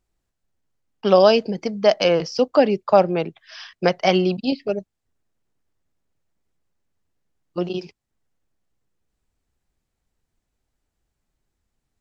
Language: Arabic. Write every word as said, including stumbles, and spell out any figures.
لغاية ما تبدأ آه، السكر يتكرمل. ما تقلبيش ولا. قوليلي.